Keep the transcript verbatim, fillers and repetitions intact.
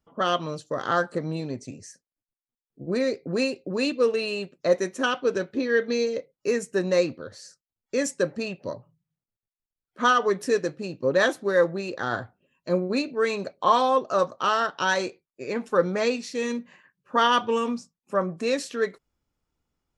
problems for our communities. We, we, we believe at the top of the pyramid is the neighbors. It's the people. Power to the people. That's where we are. And we bring all of our I, information, problems from District